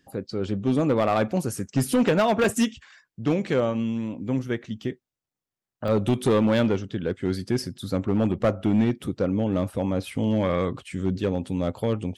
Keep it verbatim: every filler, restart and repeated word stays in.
En fait, j'ai besoin d'avoir la réponse à cette question canard en plastique. Donc, euh, donc je vais cliquer. Euh, d'autres moyens d'ajouter de la curiosité, c'est tout simplement de pas donner totalement l'information euh, que tu veux dire dans ton accroche. Donc,